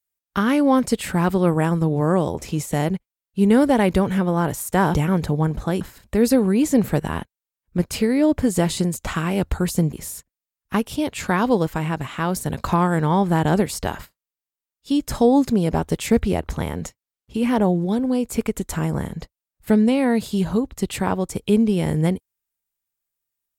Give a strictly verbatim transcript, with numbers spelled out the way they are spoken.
I want to travel around the world, he said. You know that I don't have a lot of stuff down to one place. There's a reason for that. Material possessions tie a person to this. I can't travel if I have a house and a car and all of that other stuff. He told me about the trip he had planned. He had a one-way ticket to Thailand. From there, he hoped to travel to India and then